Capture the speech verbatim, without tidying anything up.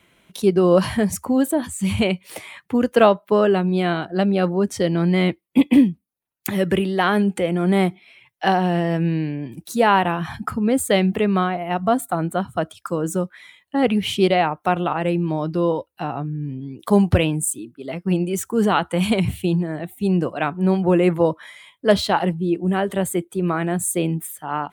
Chiedo scusa se purtroppo la mia la mia voce non è ehm, brillante, non è, ehm, chiara come sempre, ma è abbastanza faticoso, ehm, riuscire a parlare in modo, uhm, comprensibile. Quindi scusate fin fin d'ora, non volevo lasciarvi un'altra settimana senza